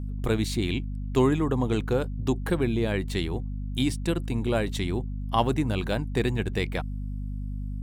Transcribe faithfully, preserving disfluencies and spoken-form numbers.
പ്രവിശ്യയിൽ തൊഴിലുടമകൾക്ക് ദുഃഖവെള്ളിയാഴ്ചയോ ഈസ്റ്റർ തിങ്കളാഴ്ചയോ അവധി നൽകാൻ തിരഞ്ഞെടുത്തേക്കാം.